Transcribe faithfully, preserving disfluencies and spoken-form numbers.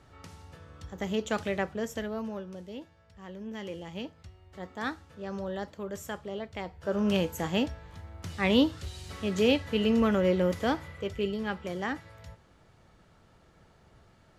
आता हे चॉकलेट आपलं सर्व मोल्डमध्ये घालून झालेलं आहे. तर आता या मोल्डला थोडंसं आपल्याला टॅप करून घ्यायचं आहे आणि हे जे फिलिंग बनवलेलं होतं ते फिलिंग आपल्याला